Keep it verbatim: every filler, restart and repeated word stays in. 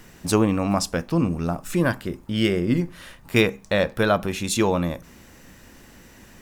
quindi non mi aspetto nulla, fino a che ieri, che è per la precisione